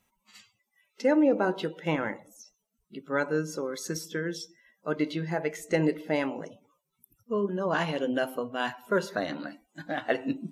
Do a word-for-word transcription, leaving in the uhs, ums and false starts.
Tell me about your parents, your brothers or sisters, or did you have extended family? Oh, no, I had enough of my first family. I didn't,